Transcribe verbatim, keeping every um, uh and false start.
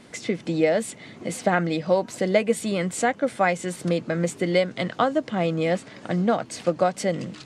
next fifty years, his family hopes the legacy and sacrifices made by Mister Lim and other pioneers are not forgotten.